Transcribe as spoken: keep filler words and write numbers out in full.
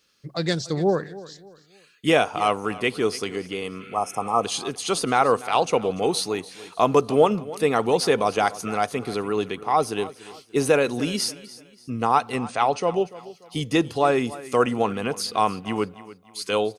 against the Warriors. Yeah, a ridiculously good game last time out. It's just, it's just a matter of foul trouble mostly. Um, but the one thing I will say about Jackson that I think is a really big positive is that at least not in foul trouble, he did play thirty-one minutes. Um, you would still